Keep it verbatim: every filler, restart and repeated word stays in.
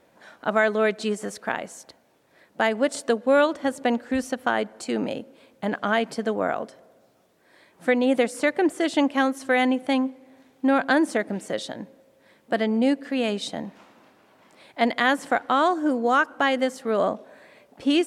of our Lord Jesus Christ, by which the world has been crucified to me, and I to the world. For neither circumcision counts for anything, nor uncircumcision, but a new creation. And as for all who walk by this rule, peace